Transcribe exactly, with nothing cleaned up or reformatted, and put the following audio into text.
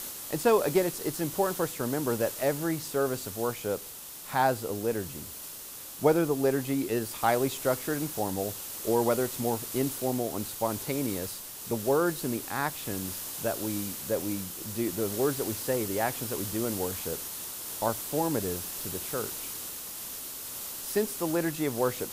And so again, it's, it's important for us to remember that every service of worship has a liturgy. Whether the liturgy is highly structured and formal, or whether it's more informal and spontaneous, the words and the actions that we, that we do, the words that we say, the actions that we do in worship are formative to the church. Since the liturgy of worship